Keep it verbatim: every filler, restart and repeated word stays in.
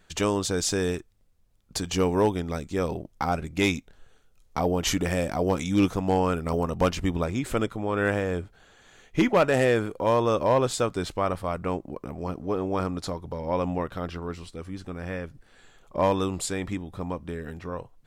Jones has said to Joe Rogan, like, yo, out of the gate, I want you to have, I want you to come on, and I want a bunch of people, like, he finna come on there and have, he about to have all the, all the stuff that Spotify don't want, wouldn't want him to talk about, all the more controversial stuff. He's gonna have all of them same people come up there and draw.